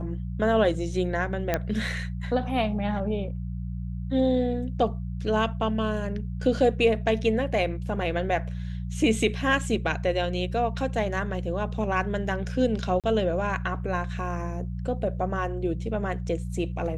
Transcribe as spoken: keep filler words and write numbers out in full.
มันอร่อยจริงๆนะมันแบบ แล้วแพงไหมคะพี่อืมตกละประมาณคือเคยไปไปกินตั้งแต่สมัยมันแบบสี่สิบห้าสิบอะแต่เดี๋ยวนี้ก็เข้าใจนะหมายถึงว่าพอร้านมันดังขึ้นเขาก็เลยแบบว่าอัพราคาก็แบบประมาณอยู่ที่ประมาณเจ็ดสิบอะไร